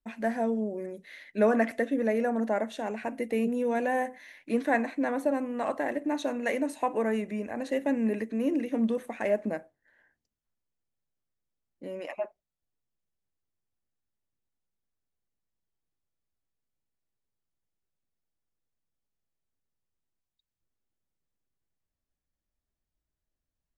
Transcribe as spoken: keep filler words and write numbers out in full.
لوحدها، واللي هو نكتفي بالعيلة وما نتعرفش على حد تاني، ولا ينفع ان احنا مثلا نقطع عيلتنا عشان لقينا صحاب قريبين. انا شايفة ان الاتنين ليهم دور في حياتنا. يعني انا